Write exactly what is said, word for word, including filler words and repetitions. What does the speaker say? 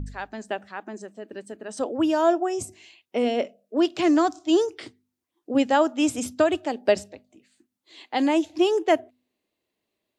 happens, that happens, et cetera, et cetera. So we always, uh, we cannot think without this historical perspective. And I think that